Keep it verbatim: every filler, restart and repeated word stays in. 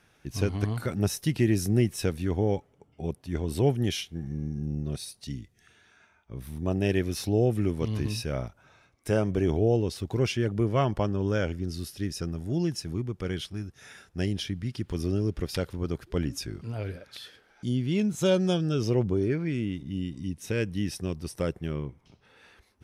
І це ага. така настільки різниця в його, от його зовнішності, в манері висловлюватися, ага. тембрі голосу. Коротше, якби вам, пане Олег, він зустрівся на вулиці, ви би перейшли на інший бік і подзвонили про всяк випадок в поліцію. Навряд чи. І він це нам не зробив, і, і, і це дійсно достатньо